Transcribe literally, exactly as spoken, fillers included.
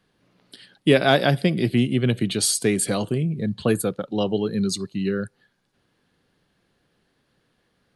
Yeah, I, I think if he even if he just stays healthy and plays at that level in his rookie year